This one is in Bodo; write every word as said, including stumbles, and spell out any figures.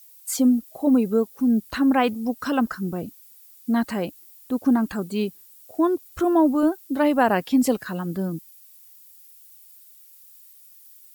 सिम खमैबो खुनथाम राइड बुक खालामखांबाय, नाथाय दुखुनांथाव दि खनफ्रोमावबो ड्राइवारा केन्सेल खालामदों।